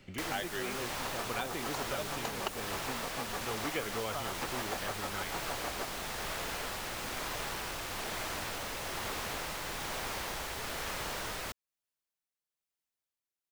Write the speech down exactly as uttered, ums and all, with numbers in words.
I agree. But I think this is the team that says, no, we got to go out here and prove it every night.